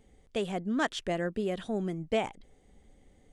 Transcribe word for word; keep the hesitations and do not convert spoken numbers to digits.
They had much better be at home in bed.